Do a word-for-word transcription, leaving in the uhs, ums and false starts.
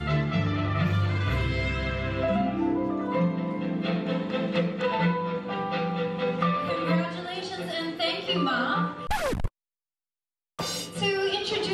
Congratulations and thank you, Mom.